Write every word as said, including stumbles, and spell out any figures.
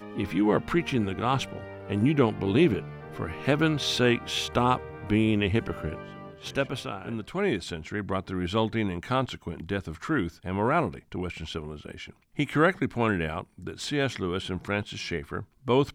If you are preaching the gospel and you don't believe it, for heaven's sake, stop being a hypocrite. Step aside. In the twentieth century brought the resulting and consequent death of truth and morality to Western civilization. He correctly pointed out that C S Lewis and Francis Schaeffer both